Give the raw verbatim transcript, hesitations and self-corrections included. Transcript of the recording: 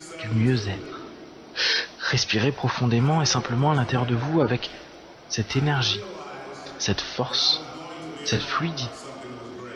du mieux-être. Respirez profondément et simplement à l'intérieur de vous avec cette énergie, cette force, cette fluidité